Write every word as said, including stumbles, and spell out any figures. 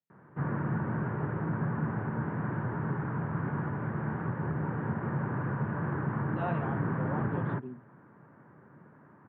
لا يا عم، ده واحد وعشرين.